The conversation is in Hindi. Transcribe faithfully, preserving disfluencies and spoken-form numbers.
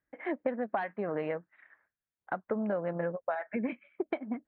फिर से पार्टी हो गई अब। अब तुम दोगे मेरे को पार्टी भी।